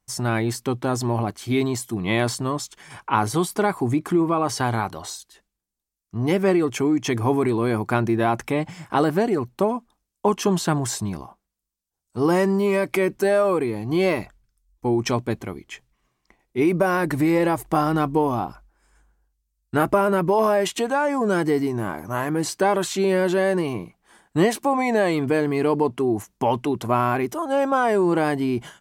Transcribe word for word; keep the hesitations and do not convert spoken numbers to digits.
Sná istota zmohla tienistú nejasnosť a zo strachu vykľúvala sa radosť. Neveril, čo Ujček hovoril o jeho kandidátke, ale veril to, o čom sa mu snilo. Len nejaké teórie, nie, poučal Petrovič. Ibák viera v Pána Boha. Na Pána Boha ešte dajú na dedinách, najmä starší a ženy. Nespomína im veľmi robotu v potu tvári, to nemajú radi.